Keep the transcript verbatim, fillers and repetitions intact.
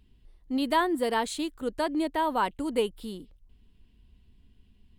निदान जराशी कृतज्ञता वाटू दे की.